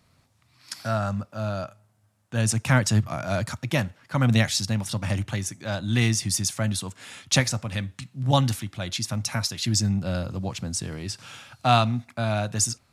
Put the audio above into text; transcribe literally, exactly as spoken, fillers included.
Um, uh, there's a character, uh, again, I can't remember the actress's name off the top of my head, who plays uh, Liz, who's his friend, who sort of checks up on him. Wonderfully played. She's fantastic. She was in uh, the Watchmen series. Um, uh, there's this